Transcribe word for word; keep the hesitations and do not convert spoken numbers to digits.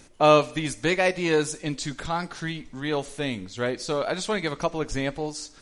of these big ideas into concrete, real things, right? So I just want to give a couple examples